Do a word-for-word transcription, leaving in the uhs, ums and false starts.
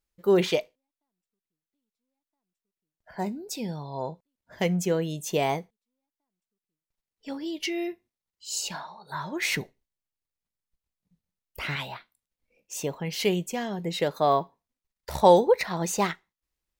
故事。很久很久以前，有一只小老鼠。它呀，喜欢睡觉的时候头朝下，